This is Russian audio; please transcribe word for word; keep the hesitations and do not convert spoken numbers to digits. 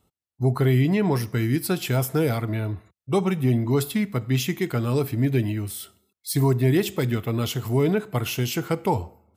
В Украине может появиться частная армия. Добрый день, гости и подписчики канала Фемида Ньюс. Сегодня речь пойдет о наших воинах, прошедших АТО.